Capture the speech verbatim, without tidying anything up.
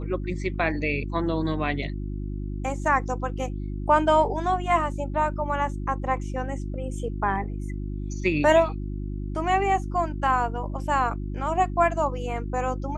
lo principal de cuando uno vaya. Exacto, porque cuando uno viaja siempre hay como las atracciones principales. Sí. Pero tú me habías contado, o sea, no recuerdo bien, pero tú